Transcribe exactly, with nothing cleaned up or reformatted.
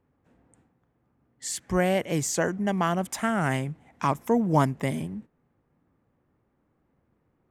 Spread a certain amount of time out for one thing.